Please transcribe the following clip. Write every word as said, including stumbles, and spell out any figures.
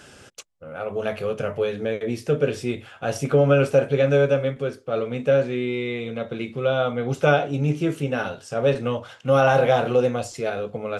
Alguna que otra, pues me he visto, pero sí, así como me lo está explicando yo también, pues palomitas y una película, me gusta inicio y final, ¿sabes? No, no alargarlo demasiado como las